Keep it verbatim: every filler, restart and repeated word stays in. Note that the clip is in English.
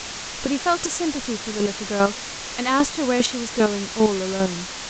But he felt a sympathy for the little girl, and asked her where she was going all alone.